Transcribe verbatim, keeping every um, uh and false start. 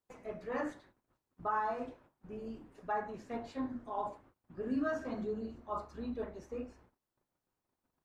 addressed by the by the section of grievous injury of three twenty-six